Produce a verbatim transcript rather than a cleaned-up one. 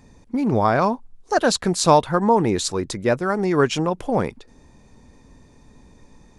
Meanwhile, let us consult harmoniously together on the original point.